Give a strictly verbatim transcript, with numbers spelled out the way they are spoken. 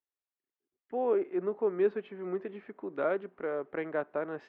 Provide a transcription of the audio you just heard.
Pô, e no começo eu tive muita dificuldade pra pra engatar na